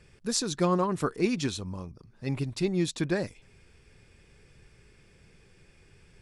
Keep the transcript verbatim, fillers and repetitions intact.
This has gone on for ages among them and continues today.